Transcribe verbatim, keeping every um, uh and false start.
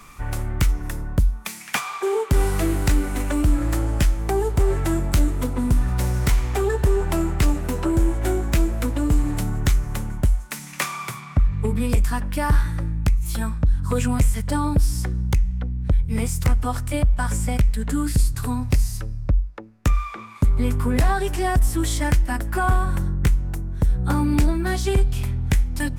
Oublie les tracas, tiens, rejoins cette danse. Laisse-toi porter par cette douce transe. Les couleurs éclatent sous chaque accord. Un monde magique te